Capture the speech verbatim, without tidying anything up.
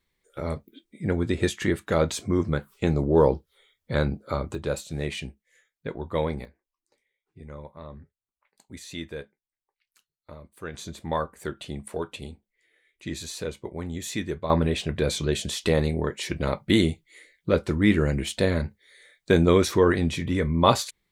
uh, you know, with the history of God's movement in the world and uh, the destination that we're going in. You know, um, we see that, uh, for instance, Mark thirteen fourteen, Jesus says, "But when you see the abomination of desolation standing where it should not be, let the reader understand. Then those who are in Judea must